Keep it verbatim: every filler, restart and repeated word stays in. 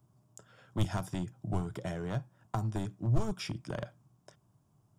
We have the work area and the worksheet layer.